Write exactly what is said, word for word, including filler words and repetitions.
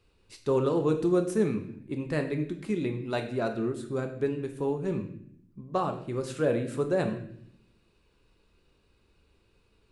stole over towards him, intending to kill him like the others who had been before him. But he was ready for them.